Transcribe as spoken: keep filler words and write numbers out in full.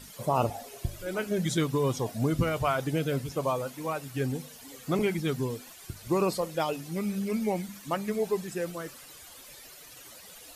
Faar. tey naka nga gisee Gora Sock muy préparé diggante Fils de Balla di waaj a génn nan nga gisee Gora. Gora Sock daal ñun ñun moom man ni ma ko gisee mooy